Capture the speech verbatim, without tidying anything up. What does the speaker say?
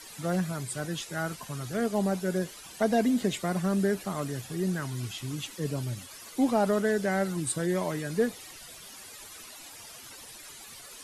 همراه همسرش در کانادا اقامت داره و در این کشور هم به فعالیت‌های نمایشیش ادامه میده. او قراره در روزهای آینده